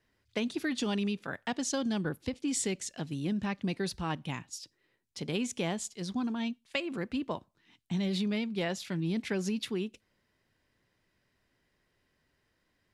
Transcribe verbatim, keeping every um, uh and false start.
Thank you for joining me for episode number fifty-six of the Impact Makers podcast. Today's guest is one of my favorite people. And as you may have guessed from the intros each week,